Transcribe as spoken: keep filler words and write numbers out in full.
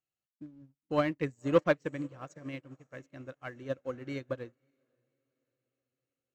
point zero five seven यहाँ से हमें एटॉमिक प्राइस के अंदर अर्लियर ऑलरेडी एक बार